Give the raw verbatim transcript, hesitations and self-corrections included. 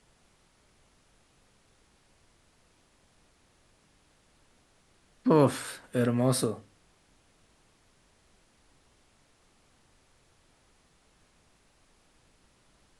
Uf, hermoso.